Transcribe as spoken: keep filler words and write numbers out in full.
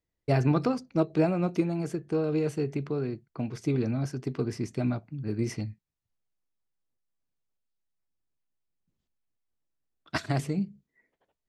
Las motos no, plano no tienen ese todavía ese tipo de combustible, ¿no? Ese tipo de sistema de diésel. ¿Ah, sí?